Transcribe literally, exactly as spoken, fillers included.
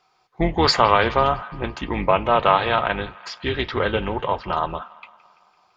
Hugo Saraiva nennt die Umbanda daher eine „spirituelle Notaufnahme“.